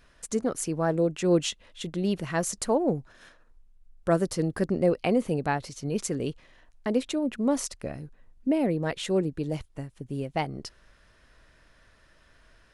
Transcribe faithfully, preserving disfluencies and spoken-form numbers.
did not see why Lord George should leave the house at all. Brotherton couldn't know anything about it in Italy, and if George must go, Mary might surely be left there for the event.